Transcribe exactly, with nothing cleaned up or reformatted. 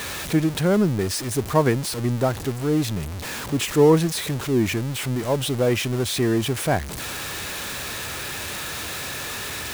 To determine this is the province of inductive reasoning, which draws its conclusions from the observation of a series of facts.